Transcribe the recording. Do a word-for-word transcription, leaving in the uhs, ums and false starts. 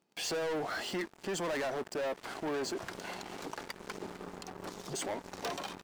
So here, here's what I got hooked up. Where is it? This one.